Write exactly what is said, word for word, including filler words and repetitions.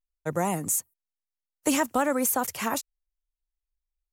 brands. They have buttery soft cash